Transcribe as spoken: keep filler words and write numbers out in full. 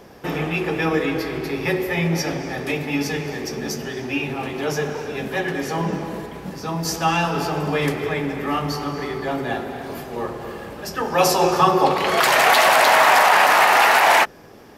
Unique ability to, to hit things and, and make music. It's a mystery to me how he does it. He invented his own, his own style, his own way of playing the drums. Nobody had done that before. Mister Russell Kunkel.